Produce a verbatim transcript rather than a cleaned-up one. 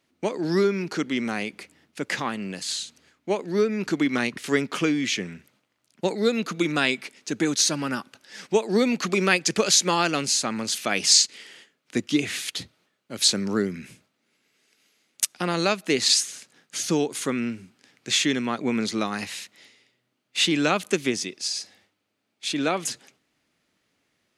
What room could we make for kindness? What room could we make for inclusion? What room could we make to build someone up? What room could we make to put a smile on someone's face? The gift of some room. And I love this thought from the Shunammite woman's life. She loved the visits. She loved